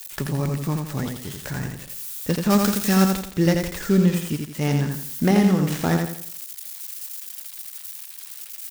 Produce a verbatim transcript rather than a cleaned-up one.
geworden vor Feuchtigkeit. Das Torkelpferd bleckt höhnisch die Zähne. Mähne und Schweif